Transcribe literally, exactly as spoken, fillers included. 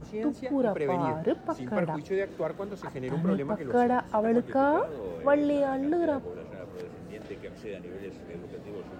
துப்புரப்பாறு pakoda pakoda அவளுக்கா Valli அள்ளுகிறா.